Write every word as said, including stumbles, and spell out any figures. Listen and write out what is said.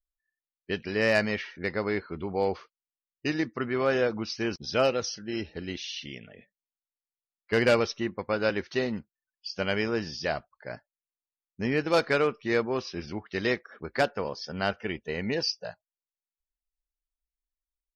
петляя меж вековых дубов или пробивая густые заросли лещины. Когда воски попадали в тень, становилась зябко. Но едва короткий обоз из двух телег выкатывался на открытое место,